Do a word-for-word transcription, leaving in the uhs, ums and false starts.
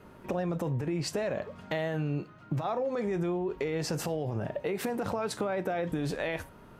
Alleen maar tot drie sterren. En waarom ik dit doe is het volgende. Ik vind de geluidskwaliteit dus echt